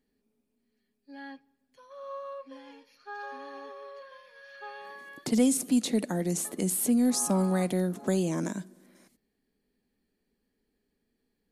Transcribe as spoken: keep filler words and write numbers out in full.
Today's featured artist is singer-songwriter Rihanna.